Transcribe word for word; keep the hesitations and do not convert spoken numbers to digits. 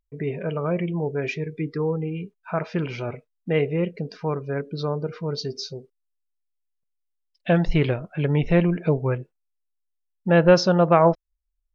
به الغير المباشر بدون حرف الجر. meewerkend voorwerp zonder voorzetsel. أمثلة. المثال الأول: ماذا سنضع